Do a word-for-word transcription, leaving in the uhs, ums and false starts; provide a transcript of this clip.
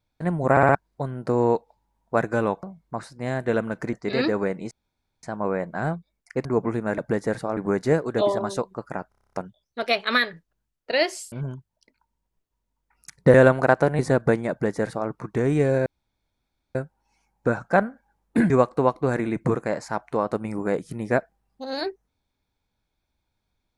ini murah untuk warga lokal, maksudnya dalam negeri. Jadi hmm? ada W N I sama W N A. Itu dua puluh lima belajar soal ibu aja udah oh. bisa masuk ke keraton. Oke, okay, aman. Terus? Mm-hmm. Dalam keraton bisa banyak belajar soal budaya. Bahkan di waktu-waktu hari libur kayak Sabtu atau Minggu kayak gini, Kak. Hmm?